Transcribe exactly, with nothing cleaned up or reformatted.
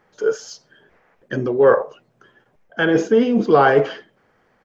in the world. And it seems like